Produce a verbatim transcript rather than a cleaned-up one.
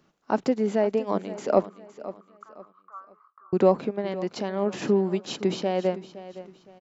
After deciding on its ob- document and the channel through which to share them.